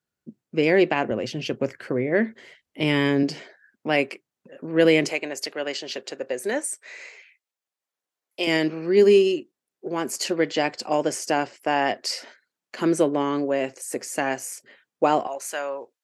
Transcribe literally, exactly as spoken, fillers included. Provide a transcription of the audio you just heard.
very bad relationship with career and like really antagonistic relationship to the business, and really wants to reject all the stuff that comes along with success while also